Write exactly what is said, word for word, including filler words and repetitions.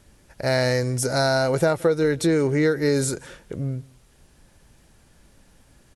And uh, without further ado, here is